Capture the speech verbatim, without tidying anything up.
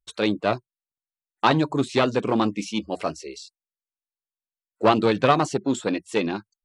treinta, año crucial del romanticismo francés. Cuando el drama se puso en escena,